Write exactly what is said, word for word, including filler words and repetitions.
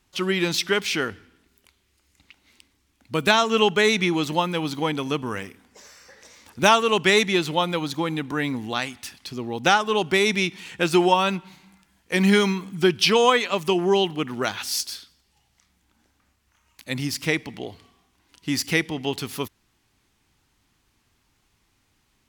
to read in Scripture. But that little baby was one that was going to liberate. That little baby is one that was going to bring light to the world. That little baby is the one in whom the joy of the world would rest. And he's capable. He's capable to fulfill.